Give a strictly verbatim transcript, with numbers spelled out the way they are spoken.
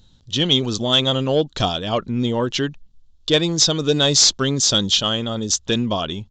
Jimmy was lying on an old cot out in the orchard, getting some of the nice spring sunshine on his thin body.